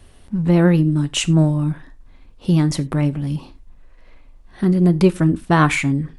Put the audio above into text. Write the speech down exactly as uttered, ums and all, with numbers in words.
"Very much more," he answered bravely, "and in a different fashion.